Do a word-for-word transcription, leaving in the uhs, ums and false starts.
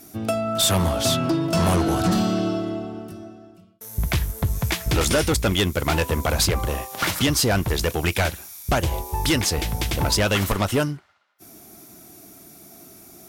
Somos Mallwood. Los datos también permanecen para siempre. Piense antes de publicar. Pare, piense. ¿Demasiada información?